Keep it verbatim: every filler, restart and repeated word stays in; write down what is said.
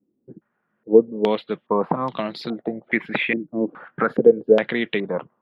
Wood was the personal consulting physician of President Zachary Taylor.